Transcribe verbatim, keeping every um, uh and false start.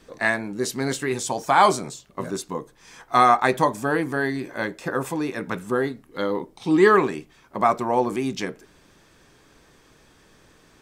And this ministry has sold thousands of yeah. this book. Uh, I talk very, very uh, carefully, but very uh, clearly about the role of Egypt.